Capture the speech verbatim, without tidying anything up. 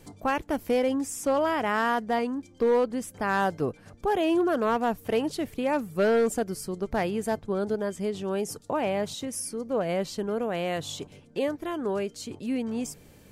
Quarta-feira ensolarada em todo o estado. Porém, uma nova frente fria avança do sul do país, atuando nas regiões oeste, sudoeste e noroeste. Entre a noite e o início